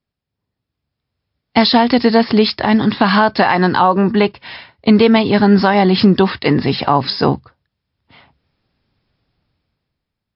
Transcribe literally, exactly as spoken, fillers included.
Er schaltete das Licht ein und verharrte einen Augenblick, indem er ihren säuerlichen Duft in sich aufsog.